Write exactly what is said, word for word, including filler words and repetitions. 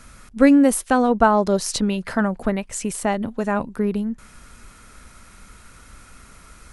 "Bring this fellow Baldos to me, Colonel Quinnox," he said, without greeting.